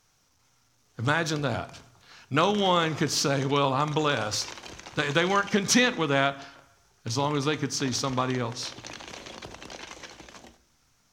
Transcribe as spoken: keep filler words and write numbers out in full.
Imagine that. No one could say, well, I'm blessed. They, they weren't content with that as long as they could see somebody else.